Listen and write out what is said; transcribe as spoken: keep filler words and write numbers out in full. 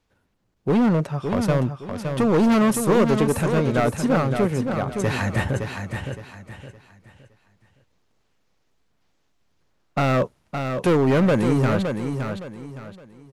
我印象中它好像好像就我印象中所有的这个碳酸饮料基本上就是两阶含的。呃呃，对我原本的印象，